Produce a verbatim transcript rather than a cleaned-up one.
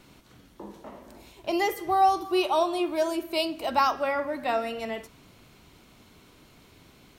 In this world, we only really think about where we're going in a